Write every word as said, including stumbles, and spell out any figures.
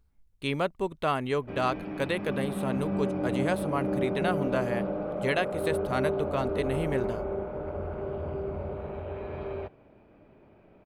ਕੀਮਤ ਭੁਗਤਾਨਯੋਗ ਡਾਕ ਕਦੇ ਕਦਾਈਂ ਸਾਨੂੰ ਕੁਝ ਅਜਿਹਾ ਸਮਾਨ ਖਰੀਦਣਾ ਹੁੰਦਾ ਹੈ ਜਿਹੜਾ ਕਿਸੇ ਸਥਾਨਕ ਦੁਕਾਨ ਤੇ ਨਹੀਂ ਮਿਲਦਾ।